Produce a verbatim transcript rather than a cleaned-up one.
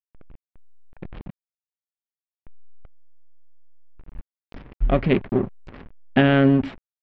Okay, cool. And